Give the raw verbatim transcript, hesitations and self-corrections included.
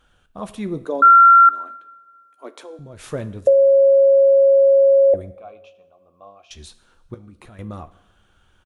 After you were gone that night, I told my friend of the you engaged in on the marshes when we came up.